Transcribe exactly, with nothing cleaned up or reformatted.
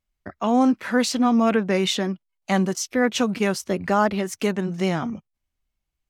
their own personal motivation and the spiritual gifts that God has given them.